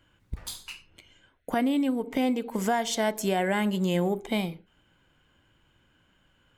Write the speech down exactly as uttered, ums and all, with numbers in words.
Kwa nini hupendi kuvaa shati ya rangi nyeupe?